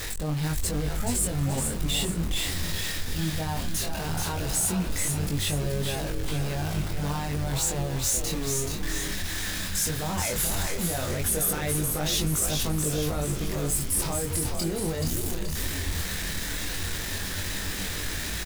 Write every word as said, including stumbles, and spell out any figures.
don't have to repress anymore. We shouldn't be that uh, out of sync with each other that we uh, lie to ourselves to survive. You know, like society brushing stuff under the rug because it's hard to deal with.